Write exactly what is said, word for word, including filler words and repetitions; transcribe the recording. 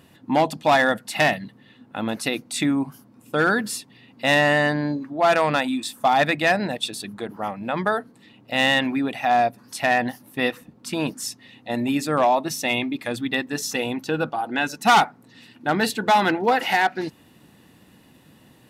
multiplier of ten. I'm going to take two thirds, and why don't I use five again? That's just a good round number. And we would have ten fifteenths. And these are all the same because we did the same to the bottom as the top. Now, Mister Bauman, what happens